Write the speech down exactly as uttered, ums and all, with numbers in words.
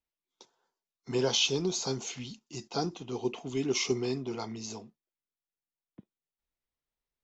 Mais la chienne s'enfuit et tente de retrouver le chemin de la maison.